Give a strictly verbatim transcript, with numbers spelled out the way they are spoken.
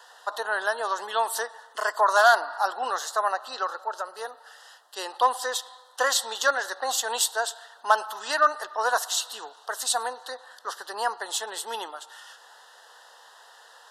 En el año dos mil once, recordarán, algunos estaban aquí y lo recuerdan bien, que entonces tres millones de pensionistas mantuvieron el poder adquisitivo, precisamente los que tenían pensiones mínimas.